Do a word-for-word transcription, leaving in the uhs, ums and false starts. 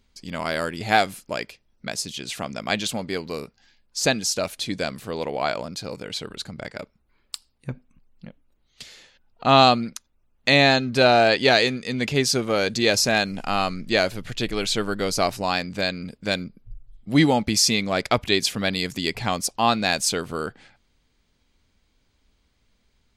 you know, I already have like messages from them. I just won't be able to send stuff to them for a little while until their servers come back up. Yep. Yep. Um, and uh, yeah, in, in the case of a D S N, um, yeah, if a particular server goes offline, then then we won't be seeing like updates from any of the accounts on that server